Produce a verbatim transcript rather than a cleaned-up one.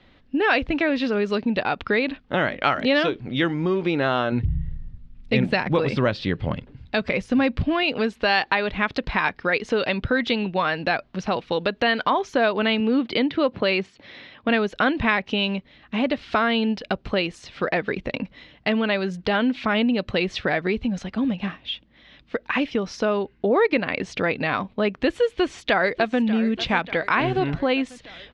No, I think I was just always looking to upgrade. All right, all right. You know? So you're moving on. Exactly. What was the rest of your point? Okay, so my point was that I would have to pack, right? So I'm purging one, that was helpful. But then also, when I moved into a place, when I was unpacking, I had to find a place for everything. And when I was done finding a place for everything, I was like, oh my gosh. For, I feel so organized right now. Like, this is the start the of a start new of chapter. I have mm-hmm. a place